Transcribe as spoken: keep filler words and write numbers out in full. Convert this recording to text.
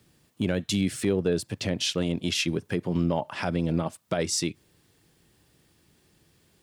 you know, do you feel there's potentially an issue with people not having enough basic